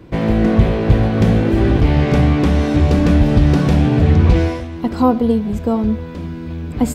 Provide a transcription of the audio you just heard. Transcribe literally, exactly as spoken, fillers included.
I can't believe he's gone.